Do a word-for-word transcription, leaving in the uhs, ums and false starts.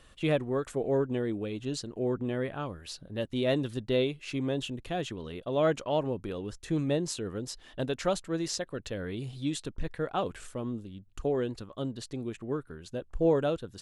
She had worked for ordinary wages and ordinary hours, and at the end of the day she mentioned casually a large automobile with two men servants and a trustworthy secretary used to pick her out from the torrent of undistinguished workers that poured out of the